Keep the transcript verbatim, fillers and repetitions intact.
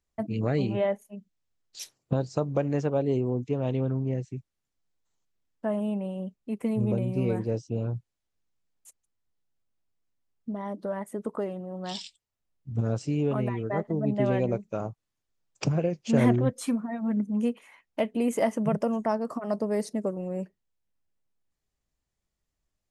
नहीं भाई, होंगी ऐसी। पर सब बनने से पहले यही बोलती है मैं नहीं बनूंगी ऐसी। कहीं नहीं, इतनी भी नहीं बनती हूँ है एक मैं। जैसी है। मैं तो ऐसे तो कहीं नहीं हूँ मैं। ऐसी ही और ना बनेगी ही बेटा वैसे तू भी, बनने तुझे क्या वाली हूँ। लगता है? अरे मैं तो चल। अच्छी माँ बनूंगी। एटलीस्ट ऐसे बर्तन उठा के खाना तो वेस्ट नहीं करूंगी।